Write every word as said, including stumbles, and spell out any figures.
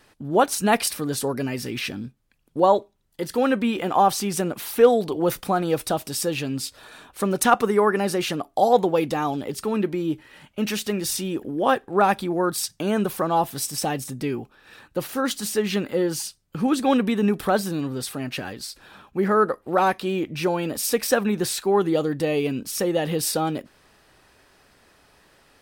What's next for this organization? Well, it's going to be an offseason filled with plenty of tough decisions. From the top of the organization all the way down, it's going to be interesting to see what Rocky Wirtz and the front office decides to do. The first decision is who's going to be the new president of this franchise. We heard Rocky join six seventy The Score the other day and say that his son